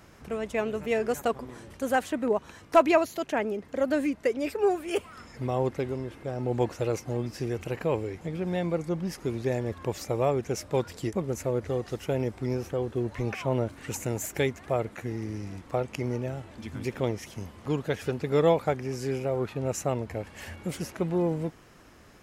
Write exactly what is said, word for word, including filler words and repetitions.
Prowadziłam do Białegostoku, to zawsze było. To białostoczanin, rodowity, niech mówi. Mało tego, mieszkałem obok teraz na ulicy Wiatrakowej. Także miałem bardzo blisko, widziałem jak powstawały te spotki. W ogóle całe to otoczenie, później zostało to upiększone przez ten skatepark i park imienia Dziekoński. Górka Świętego Rocha, gdzie zjeżdżało się na sankach. To wszystko było w